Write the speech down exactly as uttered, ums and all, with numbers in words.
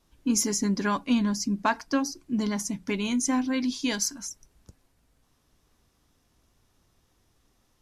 Y se centró en los impactos de las experiencias religiosas.